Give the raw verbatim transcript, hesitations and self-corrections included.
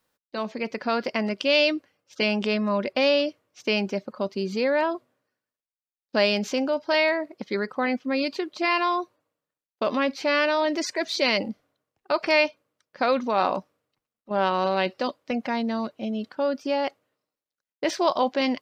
Don't forget the code to end the game. Stay in game mode A. Stay in difficulty zero. Play in single player. If you're recording from my YouTube channel, put my channel in description. Okay, code wall. Well, I don't think I know any codes yet. This will open